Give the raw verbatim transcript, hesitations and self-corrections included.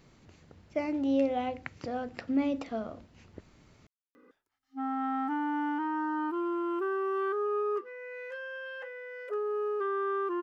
Sandy liked the tomato.